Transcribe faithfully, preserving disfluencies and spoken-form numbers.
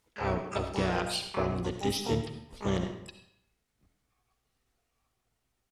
out of gas from the distant planet.